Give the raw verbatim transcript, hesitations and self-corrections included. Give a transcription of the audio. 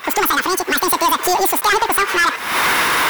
Costuma sair na frente, mas tem certeza que isso quer repercussão na área.